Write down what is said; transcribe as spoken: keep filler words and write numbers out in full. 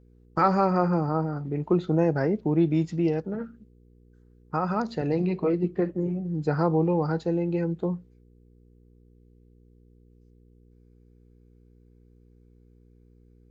हाँ हाँ हाँ हाँ हाँ हाँ, बिल्कुल सुना है भाई, पूरी बीच भी है अपना। हाँ हाँ चलेंगे, कोई दिक्कत नहीं है, जहाँ बोलो वहाँ चलेंगे हम तो।